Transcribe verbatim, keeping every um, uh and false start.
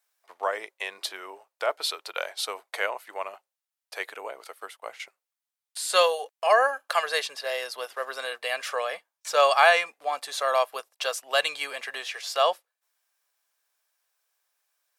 right into the episode today. So, Kale, if you want to take it away with our first question. So, our conversation today is with Representative Dan Troy. So, I want to start off with just letting you introduce yourself.